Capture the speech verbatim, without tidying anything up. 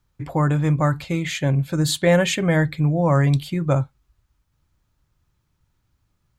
port of embarkation for the Spanish-American War in Cuba.